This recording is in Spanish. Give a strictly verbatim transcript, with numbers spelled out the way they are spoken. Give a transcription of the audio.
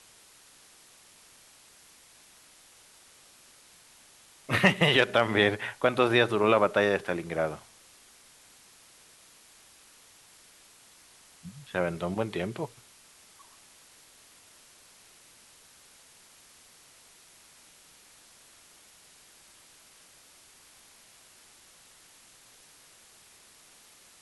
Yo también. ¿Cuántos días duró la batalla de Stalingrado? Se aventó un buen tiempo.